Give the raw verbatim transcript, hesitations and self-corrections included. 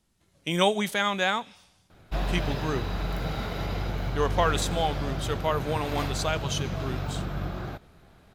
And you know what we found out? People grew. They were part of small groups. They were part of one-on-one discipleship groups.